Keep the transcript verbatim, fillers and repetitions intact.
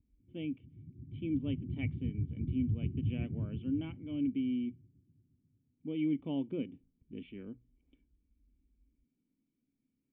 think teams like the Texans and teams like the Jaguars are not going to be what you would call good this year.